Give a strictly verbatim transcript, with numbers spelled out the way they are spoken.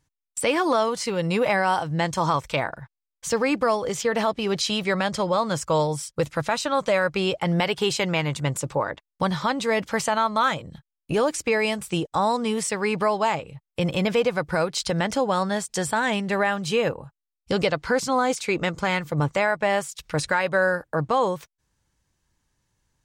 Say hello to a new era of mental health care. Cerebral is here to help you achieve your mental wellness goals with professional therapy and medication management support. one hundred percent online. You'll experience the all-new Cerebral Way, an innovative approach to mental wellness designed around you. You'll get a personalized treatment plan from a therapist, prescriber, or both.